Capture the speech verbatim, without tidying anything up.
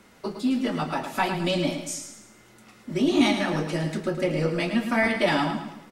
I'll give them about five minutes. Then I will turn to put the little magnifier down